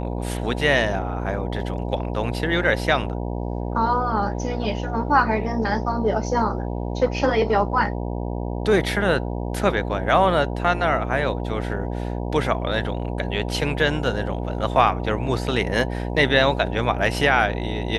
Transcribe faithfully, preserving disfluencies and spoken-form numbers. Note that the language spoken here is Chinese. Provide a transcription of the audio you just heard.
福建呀，还有这种广东，其实有点像的。哦，其实饮食文化还是跟南方比较像的，吃吃的也比较惯。对，吃的特别怪。然后呢，他那儿还有就是不少那种感觉清真的那种文化嘛，就是穆斯林那边，我感觉马来西亚也也